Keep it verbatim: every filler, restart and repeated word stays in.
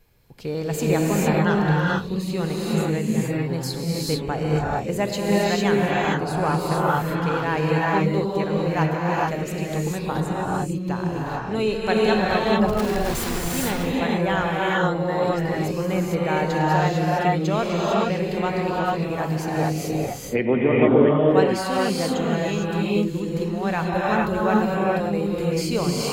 che la Siria ha condannato l'incursione israeliana nel sud del paese. L'esercito israeliano su ha affermato che i raid condotti erano mirati a quello che ha descritto come basi militari. Noi partiamo proprio da Palestina e ne parliamo con il corrispondente da Gerusalemme di Giorgio, che ben ritrovato i microfoni di Radio Siria. E buongiorno a voi. Quali sono gli aggiornamenti dell'ultima ora per quanto riguarda appunto le tensioni